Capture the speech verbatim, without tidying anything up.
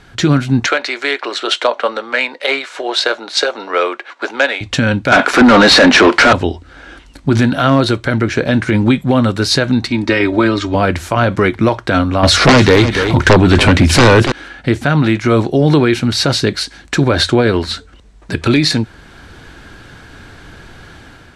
two hundred twenty vehicles were stopped on the main A four seventy-seven road, with many turned back for non-essential travel. Within hours of Pembrokeshire entering week one of the seventeen-day Wales-wide firebreak lockdown last Friday, October the twenty-third, a family drove all the way from Sussex to West Wales. The police and